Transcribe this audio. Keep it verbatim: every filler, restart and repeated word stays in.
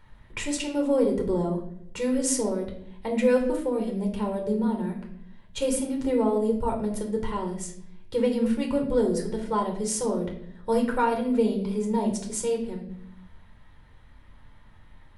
Tristram avoided the blow, drew his sword, and drove before him the cowardly monarch, chasing him through all the apartments of the palace, giving him frequent blows with the flat of his sword, while he cried in vain to his knights to save him.